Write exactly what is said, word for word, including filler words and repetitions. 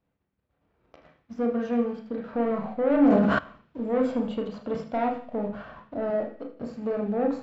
Изображение с телефона Honor восемь через приставку э, Sberbox